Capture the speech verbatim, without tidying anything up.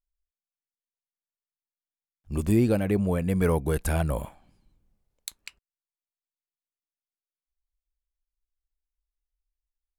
Nuthu ya igana rĩmwe nĩ mĩrongo ĩtano.